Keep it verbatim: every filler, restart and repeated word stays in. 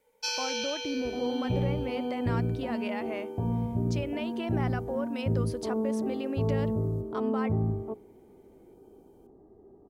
اور دو ٹیموں کو مدورئی میں تعینات کیا گیا ہے۔ چنئی کے میلاپور میں دو سو چھبیس ملی میٹر، امباٹ